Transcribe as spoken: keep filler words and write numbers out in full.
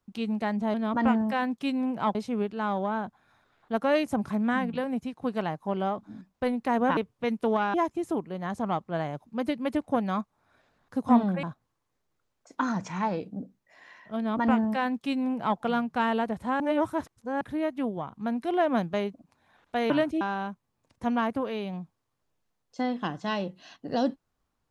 กินการใช้เนาะมันปรับการกินออกในชีวิตเราว่าแล้วก็สำคัญมากอีกเรื่องหนึงที่คุยกับหลายคนแล้วเป็นกลายว่าค่ะเป็นตัวยากที่สุดเลยนะสำหรับหลายๆไม่ใช่ไม่ทุกคนเนาะคือคอืวามเครียด มอ่าใช่เออเนาะมันปรับการกินออกกำลังกายแล้วแต่ถ้าไม่ว่าถ้าเครียดอยู่อ่ะมันก็เลยเหมือนไปไปเรื่องที่ค่ะจะทำร้ายตัวเองใช่ค่ะใช่แล้ว